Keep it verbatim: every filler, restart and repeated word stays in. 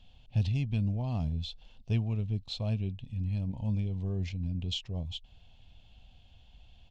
Had he been wise, they would have excited in him only aversion and distrust.